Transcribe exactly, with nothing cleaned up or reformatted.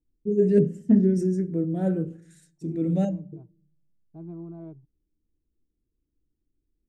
Yo, yo soy súper malo, súper Sí, malo. esa. Lánzame una vez.